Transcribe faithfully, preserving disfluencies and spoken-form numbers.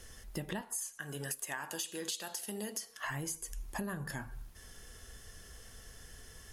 Der Platz, an dem das Theaterspiel stattfindet, heißt Palanca.